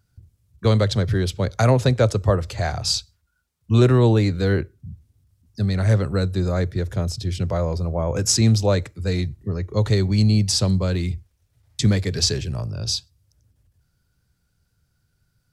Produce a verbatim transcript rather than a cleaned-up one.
going back to my previous point, I don't think that's a part of C A S. Literally, there. I mean, I haven't read through the I P F Constitution and bylaws in a while. It seems like they were like, okay, we need somebody to make a decision on this.